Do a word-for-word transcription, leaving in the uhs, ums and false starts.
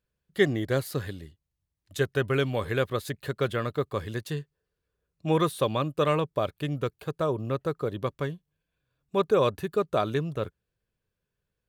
ଟିକେ ନିରାଶ ହେଲି, ଯେତେବେଳେ ମହିଳା ପ୍ରଶିକ୍ଷକ ଜଣକ କହିଲେ ଯେ ମୋର ସମାନ୍ତରାଳ ପାର୍କିଂ ଦକ୍ଷତା ଉନ୍ନତ କରିବା ପାଇଁ ମୋତେ ଅଧିକ ତାଲିମ ଦରକାର।